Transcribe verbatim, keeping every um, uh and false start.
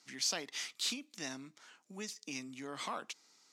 of your sight. Keep them within your heart.